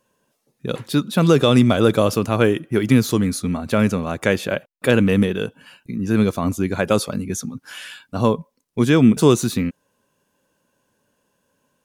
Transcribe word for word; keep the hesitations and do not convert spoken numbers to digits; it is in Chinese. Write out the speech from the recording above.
有，就像乐高，你买乐高的时候，它会有一定的说明书嘛，教你怎么把它盖起来，盖得美美的。你这边有个房子，一个海盗船，一个什么。然后我觉得我们做的事情，